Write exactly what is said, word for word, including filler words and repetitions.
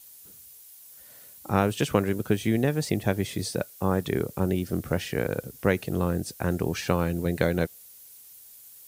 I was just wondering, because you never seem to have issues that I do, uneven pressure, breaking lines and or shine when going over.